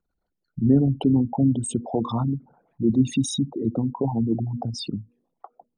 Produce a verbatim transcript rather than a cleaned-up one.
Même en tenant compte de ce programme, le déficit est encore en augmentation.